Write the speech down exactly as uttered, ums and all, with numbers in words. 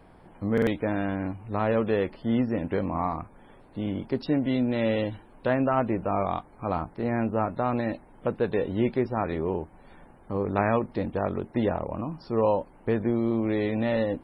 အမေရိကန်လာရောက်တဲ့ခရီးစဉ်အတွင်းမှာဒီကချင်ပြည်နယ်တိုင်းသားဒေသကဟာလားတယံဇာတနဲ့ပတ်သက်တဲ့အရေးကိစ္စတွေကိုဟိုလာရောက်တင်ပြလို့သိရတာပေါ့နော်ဆိုတော့ဘယ်သူတွေနဲ့